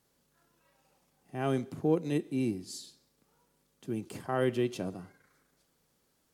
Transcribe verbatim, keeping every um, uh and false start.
How important it is to encourage each other.